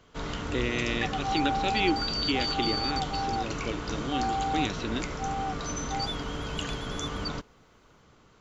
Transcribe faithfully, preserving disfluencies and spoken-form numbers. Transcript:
É, assim, sabe o que é aquele ar que são os alcoólicos anônimos? Tu conhece, né?